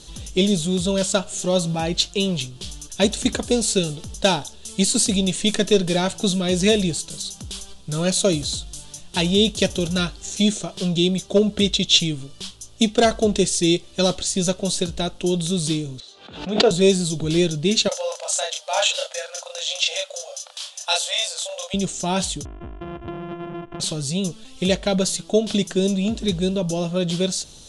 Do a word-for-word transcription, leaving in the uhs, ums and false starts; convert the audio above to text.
eles usam essa Frostbite Engine. Aí tu fica pensando, tá, isso significa ter gráficos mais realistas. Não é só isso. A E A quer tornar FIFA um game competitivo. E para acontecer, ela precisa consertar todos os erros. Muitas vezes o goleiro deixa a bola passar debaixo da perna quando a gente recua. Às vezes um domínio fácil, sozinho, ele acaba se complicando e entregando a bola para o adversário.